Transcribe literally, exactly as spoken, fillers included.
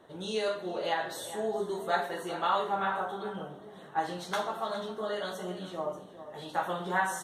maníaco, é absurdo, vai fazer mal e vai matar todo mundo. A gente não está falando de intolerância religiosa, a gente está falando de racismo.